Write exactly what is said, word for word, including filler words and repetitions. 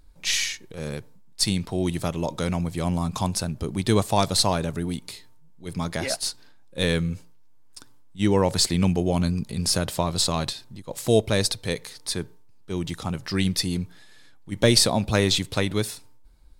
uh, team, Paul, you've had a lot going on with your online content, but we do a five-a-side every week with my guests. Yeah. Um, you are obviously number one in, in said five-a-side. You've got four players to pick to build your kind of dream team. We base it on players you've played with.